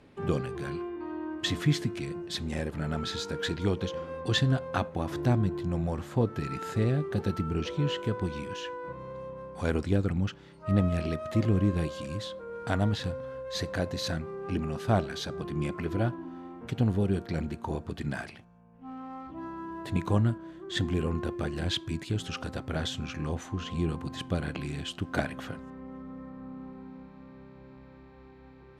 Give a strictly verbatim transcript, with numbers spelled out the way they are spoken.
Ντόνεγκαλ ψηφίστηκε σε μια έρευνα ανάμεσα στις ταξιδιώτες ως ένα από αυτά με την ομορφότερη θέα κατά την προσγείωση και απογείωση. Ο αεροδιάδρομος είναι μια λεπτή λωρίδα γης ανάμεσα σε κάτι σαν λιμνοθάλασσα από τη μία πλευρά και τον Βόρειο Ατλαντικό από την άλλη. Την εικόνα συμπληρώνουν τα παλιά σπίτια στους καταπράσινους λόφους γύρω από τις παραλίες του Κάρικφεν.